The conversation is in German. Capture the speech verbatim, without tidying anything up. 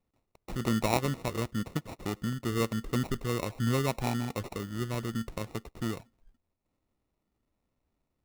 Zu den darin verehrten Kriegstoten gehören prinzipiell auch nur Japaner aus der jeweiligen Präfektur.